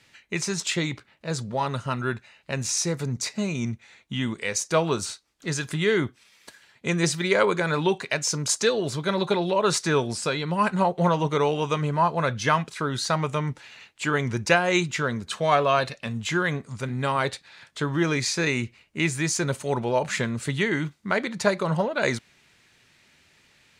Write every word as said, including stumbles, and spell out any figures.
It's as cheap as one hundred seventeen U S dollars. Is it for you? In this video, we're going to look at some stills. We're going to look at a lot of stills, so you might not want to look at all of them. You might want to jump through some of them during the day, during the twilight, and during the night to really see, is this an affordable option for you, maybe to take on holidays?